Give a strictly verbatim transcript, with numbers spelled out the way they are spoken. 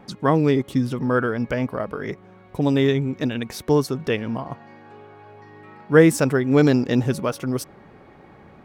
is wrongly accused of murder and bank robbery, culminating in an explosive denouement. Ray centering women in his Western